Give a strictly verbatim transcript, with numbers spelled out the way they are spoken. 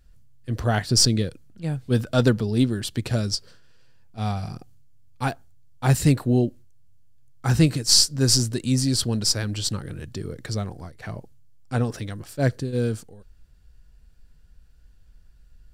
and practicing it yeah. with other believers, because uh, I I think we'll I think it's this is the easiest one to say. I'm just not going to do it because I don't like how I don't think I'm effective or